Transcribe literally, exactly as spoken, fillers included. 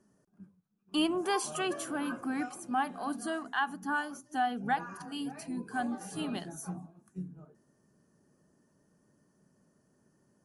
Industry trade groups might also advertise directly to consumers.